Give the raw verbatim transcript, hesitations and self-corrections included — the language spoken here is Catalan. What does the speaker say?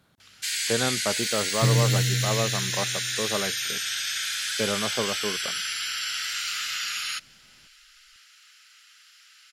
Tenen petites barbes equipades amb receptors elèctrics, però no sobresurten.